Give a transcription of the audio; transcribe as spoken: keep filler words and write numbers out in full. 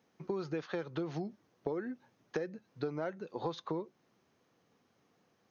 compose des frères DeVoe, Paul, Ted, Donald, Roscoe.